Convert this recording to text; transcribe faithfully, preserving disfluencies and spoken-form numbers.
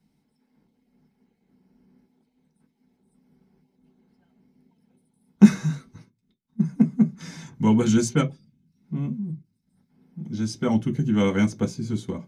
Bon, bah, j'espère. Mm. J'espère en tout cas qu'il va rien se passer ce soir.